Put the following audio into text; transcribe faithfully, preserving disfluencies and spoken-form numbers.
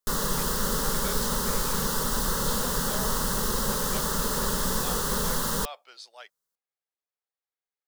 Up is like